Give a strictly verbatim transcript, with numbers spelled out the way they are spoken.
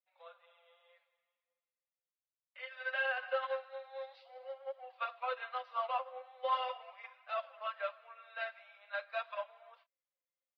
قدير إلا تنصروه فقد نصره الله إذ أخرجه الذين كفروا